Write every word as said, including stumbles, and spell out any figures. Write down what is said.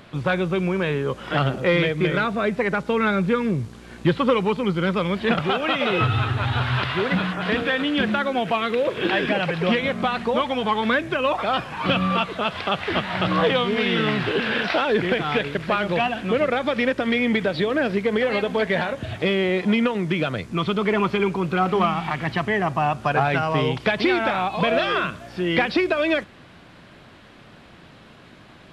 Tú sabes que soy muy medido. Ajá, eh, me, si me... Rafa dice que está solo en la canción, y eso se lo puedo solucionar esa noche. Yuri, Yuri, este niño está como Paco. Ay, cara, perdón. ¿Quién es Paco? No, como para comértelo. Ay, Dios mío. Ay, ¿qué es Paco? Cara, bueno, nosotros... Rafa, tienes también invitaciones, así que mira, no te puedes quejar. Eh, Ninón, dígame. Nosotros queremos hacerle un contrato a, a Cachapera pa, para el Ay, sábado. Sí. Cachita, mira, ¿verdad? Sí. Cachita, venga.